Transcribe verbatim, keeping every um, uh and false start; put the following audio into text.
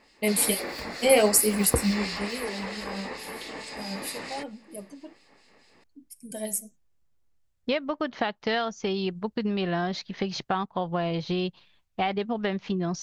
Même si après, on s'est juste inondé, ou bien, euh, je sais pas, il y a beaucoup de raisons. Il y a beaucoup de facteurs, c'est beaucoup de mélange qui fait que je n'ai pas encore voyagé. Il y a des problèmes financiers.